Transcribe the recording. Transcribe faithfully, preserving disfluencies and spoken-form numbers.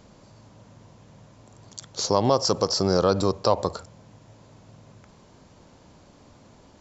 сломаться пацаны радио тапок